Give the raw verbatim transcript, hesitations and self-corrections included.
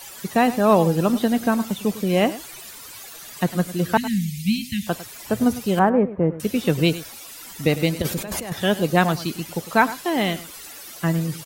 מפסיקה את האור, וזה לא משנה כמה חשוך יהיה, את מצליחה להביא, את קצת מזכירה לי את ציפי שביט, באינטרפרטציה אחרת לגמרי, שהיא כל כך, אני